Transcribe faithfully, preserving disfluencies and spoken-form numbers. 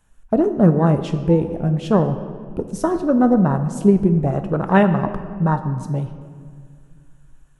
I don't know why it should be, I'm sure, but the sight of another man asleep in bed when I am up maddens me.